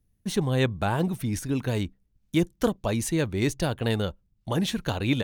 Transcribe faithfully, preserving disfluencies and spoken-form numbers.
അനാവശ്യമായ ബാങ്ക് ഫീസുകൾക്കായി എത്ര പൈസയാ വേസ്റ്റ് ആക്കണേന്ന് മനുഷ്യർക്ക് അറിയില്ല.